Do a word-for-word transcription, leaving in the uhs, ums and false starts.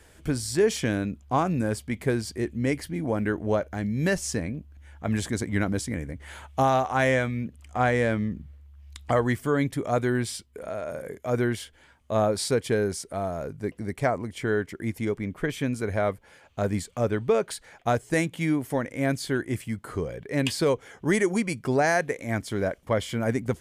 position on this because it makes me wonder what I'm missing. I'm just going to say you're not missing anything. Uh, I am I am uh, referring to others uh, others uh, such as uh, the the Catholic Church or Ethiopian Christians that have uh, these other books. Uh, thank you for an answer if you could. And so, Rita, we'd be glad to answer that question. I think the